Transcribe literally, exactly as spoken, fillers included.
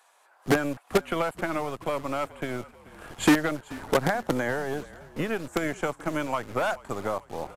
Then put your left hand over the club enough to, see you're going to, what happened there is you didn't feel yourself come in like that to the golf ball.